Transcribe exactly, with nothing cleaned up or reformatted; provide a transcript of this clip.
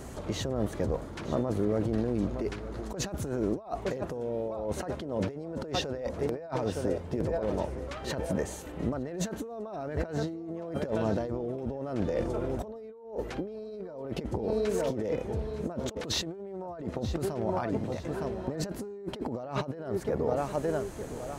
一緒なんですけど、まあ、まず上着脱いで、これシャツは、えー、とさっきのデニムと一緒でウェアハウスっていうところのシャツです。まあ、ネルシャツはまあアメカジにおいてはまあだいぶ王道なんで、この色味が俺結構好きで、まあ、ちょっと渋みもありポップさもありみたいな。ネルシャツ結構柄派手なんですけど、柄派手なんですけど